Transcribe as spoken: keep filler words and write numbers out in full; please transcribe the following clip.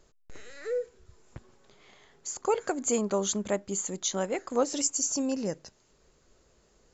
сколько в день должен прописывать человек в возрасте семи лет